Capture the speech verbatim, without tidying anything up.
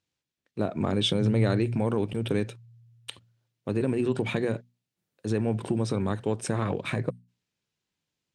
لا معلش، انا لازم اجي عليك مره واثنين وثلاثه. بعدين لما تيجي تطلب حاجه زي ما هو بيطلب مثلا معاك تقعد ساعه او حاجه،